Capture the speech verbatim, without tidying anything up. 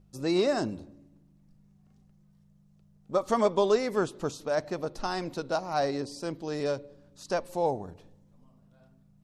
the end. But from a believer's perspective, a time to die is simply a step forward.